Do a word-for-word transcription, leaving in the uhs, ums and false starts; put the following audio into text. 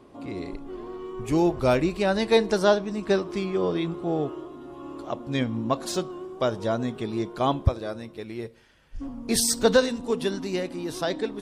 कि जो गाड़ी के आने का इंतजार भी नहीं करती और इनको अपने मकसद पर जाने के लिए, काम पर जाने के लिए इस कदर इनको जल्दी है कि ये साइकिल